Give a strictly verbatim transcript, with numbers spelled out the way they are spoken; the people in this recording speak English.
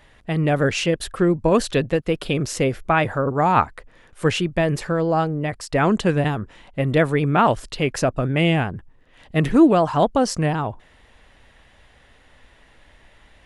And never ship's crew boasted that they came safe by her rock, for she bends her long necks down to them, and every mouth takes up a man. And who will help us now?